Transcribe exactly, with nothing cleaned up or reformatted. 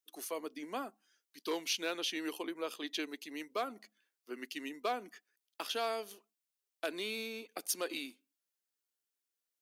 תקופה מדהימה, פתאום שני אנשים יכולים להחליט שהם מקימים בנק, ומקימים בנק. עכשיו, אני עצמאי,